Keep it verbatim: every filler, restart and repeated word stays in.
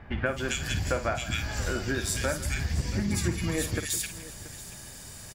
I dobrze, dobra, z, z, z, byśmy jeszcze